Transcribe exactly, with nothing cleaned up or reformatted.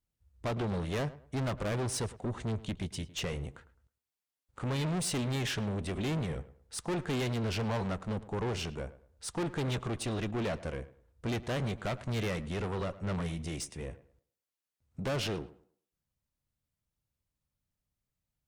Подумал я и направился в кухню кипятить чайник. К моему сильнейшему удивлению, сколько я не нажимал на кнопку розжига, сколько не крутил регуляторы, плита никак не реагировала на мои действия. Дожил.